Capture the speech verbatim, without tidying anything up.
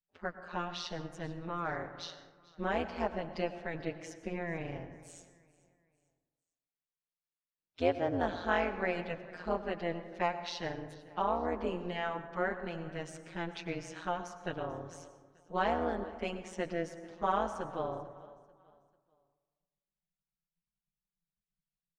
precautions in March might have a different experience. Given the high rate of COVID infections already now burdening this country's hospitals, Weiland thinks it is plausible